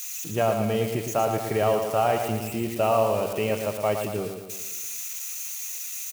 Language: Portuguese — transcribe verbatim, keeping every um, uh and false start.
já meio que sabe criar o site em si e tal, tem essa parte do